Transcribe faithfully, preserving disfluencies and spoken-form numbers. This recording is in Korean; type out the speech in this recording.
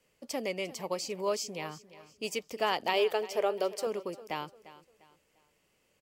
후천에는 저것이 무엇이냐? 이집트가 나일강처럼 넘쳐오르고 있다.